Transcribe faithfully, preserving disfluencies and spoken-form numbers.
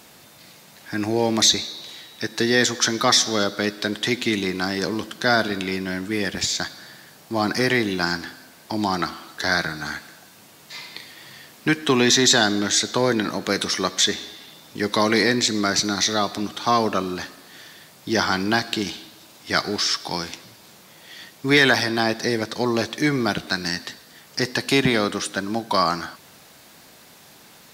Hän huomasi, että Jeesuksen kasvoja peittänyt hikiliina ei ollut käärinliinojen vieressä, vaan erillään omana käärönään. Nyt tuli sisään myös se toinen opetuslapsi, joka oli ensimmäisenä saapunut haudalle, ja hän näki ja uskoi. Vielä he näet eivät olleet ymmärtäneet, että kirjoitusten mukaan